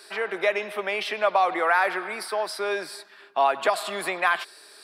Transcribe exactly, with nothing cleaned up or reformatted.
To get information about your Azure resources, uh, just using natural